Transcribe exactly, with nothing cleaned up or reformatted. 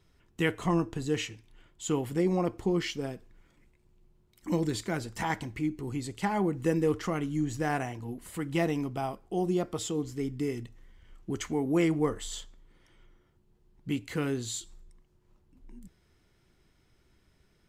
their current position. So if they want to push that, oh, this guy's attacking people, he's a coward, then they'll try to use that angle, forgetting about all the episodes they did, which were way worse. Because